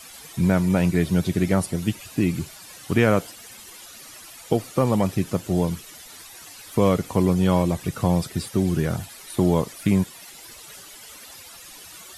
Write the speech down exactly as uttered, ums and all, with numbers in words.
nämna en grej som jag tycker är ganska viktig. Och det är att ofta när man tittar på för kolonial afrikansk historia så finns